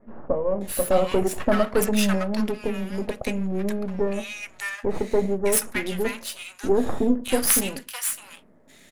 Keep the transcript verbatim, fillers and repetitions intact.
Só aquela coisa que chama todo mundo, tem muita comida, é super divertido. E eu sinto que assim,